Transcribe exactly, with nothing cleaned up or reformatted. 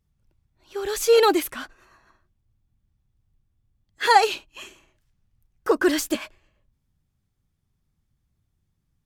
よろしいのですか？はい、心して。